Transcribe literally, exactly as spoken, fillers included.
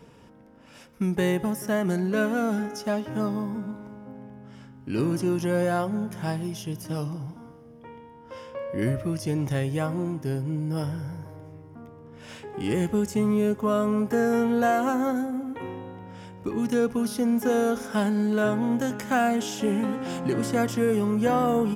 背包塞满了加油，路就这样开始走，日不见太阳的暖，夜不见月光的蓝，不得不选择寒冷的开始，留下只拥有